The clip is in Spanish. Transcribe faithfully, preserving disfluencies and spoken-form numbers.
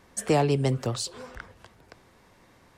de alimentos